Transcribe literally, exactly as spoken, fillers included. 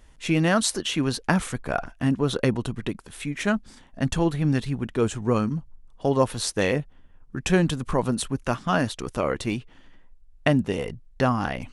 She announced that she was Africa and was able to predict the future, and told him that he would go to Rome, hold office there, return to the province with the highest authority, and there die.